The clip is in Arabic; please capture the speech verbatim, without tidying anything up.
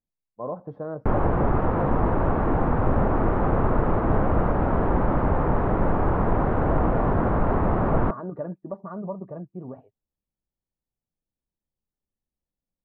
ما روحتش انا الساحل. بسمع عنه كلام كتير، بسمع عنه برضو كلام كتير وحش.